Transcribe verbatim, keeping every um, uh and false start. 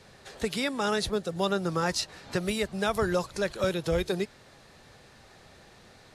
The game management that won in the match, to me, it never looked like out of doubt. And